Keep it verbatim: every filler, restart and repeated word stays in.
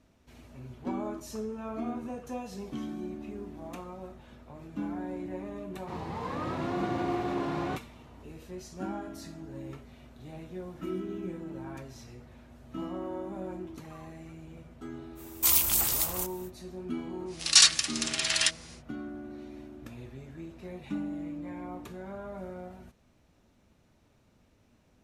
And what's a love that doesn't keep you up all night and all day? If it's not too late, yeah, you'll realize it one day. Go to the moon instead. Maybe we could hang out, girl.